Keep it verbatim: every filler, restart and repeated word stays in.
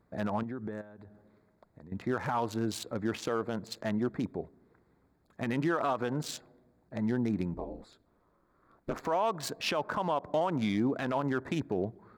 and on your bed, and into your houses of your servants and your people, and into your ovens and your kneading bowls. The frogs shall come up on you and on your people,